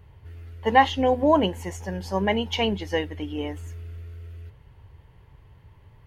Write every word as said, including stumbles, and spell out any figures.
The national warning system saw many changes over the years.